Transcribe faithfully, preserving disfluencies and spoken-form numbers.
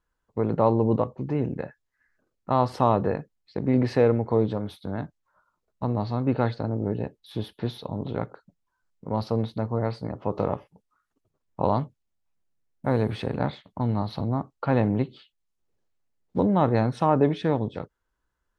Böyle dallı budaklı değil de daha sade. İşte bilgisayarımı koyacağım üstüne. Ondan sonra birkaç tane böyle süs püs olacak. Masanın üstüne koyarsın ya, fotoğraf falan. Öyle bir şeyler. Ondan sonra kalemlik. Bunlar yani sade bir şey olacak.